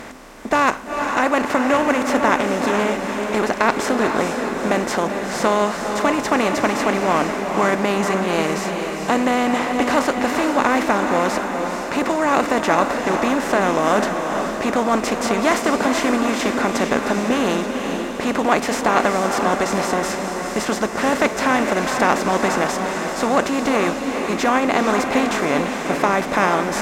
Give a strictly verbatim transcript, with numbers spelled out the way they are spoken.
that, I went from nobody to that in a year. It was absolutely mental. So twenty twenty and twenty twenty-one were amazing years. And then, because the thing what I found was, people were out of their job, they were being furloughed, people wanted to, yes, they were consuming YouTube content, but for me, people wanted to start their own small businesses. This was the perfect time for them to start a small business. So what do you do? You join Emily's Patreon for five pounds,